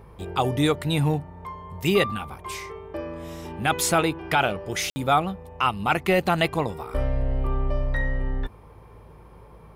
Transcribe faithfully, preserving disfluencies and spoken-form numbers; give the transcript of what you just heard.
i audioknihu Vyjednavač. Napsali Karel Pošíval a Markéta Nekolová.